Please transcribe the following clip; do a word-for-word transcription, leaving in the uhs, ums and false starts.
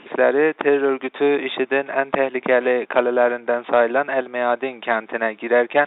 terör örgütü IŞİD'in en tehlikeli kalelerinden sayılan El Meyadin kentine girerken